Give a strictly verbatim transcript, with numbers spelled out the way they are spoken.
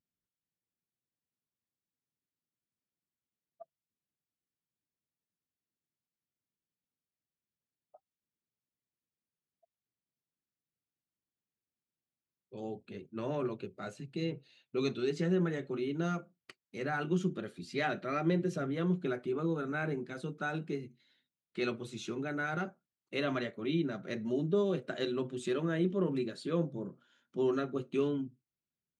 Ok, no, lo que pasa es que lo que tú decías de María Corina era algo superficial. Claramente sabíamos que la que iba a gobernar en caso tal que, que la oposición ganara era María Corina. Edmundo está, eh, lo pusieron ahí por obligación, por, por una cuestión